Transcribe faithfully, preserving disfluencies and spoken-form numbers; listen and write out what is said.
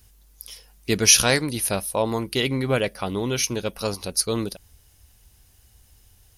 Wir beschreiben die Verformung gegenüber der kanonischen Repräsentation mit